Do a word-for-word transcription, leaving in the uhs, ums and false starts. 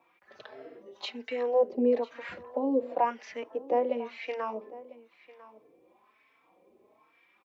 чемпионат мира по футболу франция италия финал